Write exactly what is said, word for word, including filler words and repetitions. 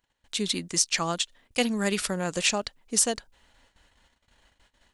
Duty discharged. Getting ready for another shot, he said.